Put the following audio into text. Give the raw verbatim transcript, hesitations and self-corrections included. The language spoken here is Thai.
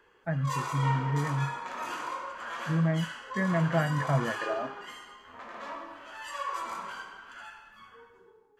อ่านหนังสือพิมพ์นี้หรือยังรู้ไหมเรื่องน้ำตาลข่าวใหญ่ไปแล้ว